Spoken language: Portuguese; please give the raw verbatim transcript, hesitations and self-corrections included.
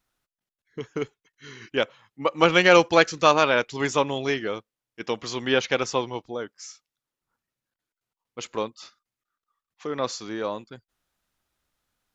Yeah. Ma- Mas nem era o Plex que não está a dar, era a televisão não liga. Então presumi, acho que era só do meu Plex. Mas pronto, foi o nosso dia ontem.